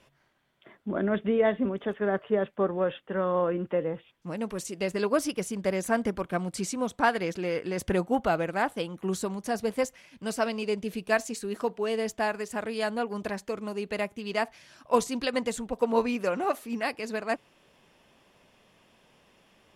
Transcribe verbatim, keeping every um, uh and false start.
Buenos días y muchas gracias por vuestro interés. Bueno, pues sí, desde luego sí que es interesante porque a muchísimos padres le, les preocupa, ¿verdad? E incluso muchas veces no saben identificar si su hijo puede estar desarrollando algún trastorno de hiperactividad o simplemente es un poco movido, ¿no, Fina? Que es verdad.